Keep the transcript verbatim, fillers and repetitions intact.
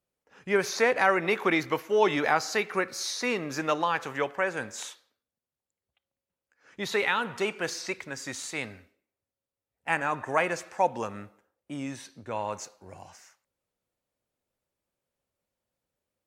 You have set our iniquities before you, our secret sins in the light of your presence. You see, our deepest sickness is sin, and our greatest problem is God's wrath.